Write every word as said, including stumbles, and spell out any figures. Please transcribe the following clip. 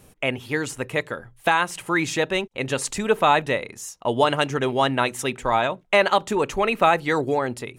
And here's the kicker. Fast, free shipping in just two to five days. A one hundred one night sleep trial and up to a twenty-five year warranty.